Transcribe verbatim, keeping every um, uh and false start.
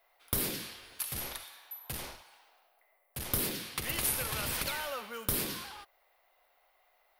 Mister Rastalo will